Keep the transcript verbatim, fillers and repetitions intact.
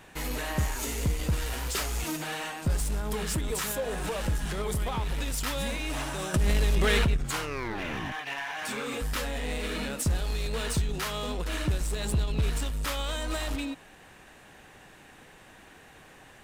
Real soul brothers, girls pop this way. Go ahead and break it down. Do your thing. Now tell me what you want, cause there's no need to front. Let me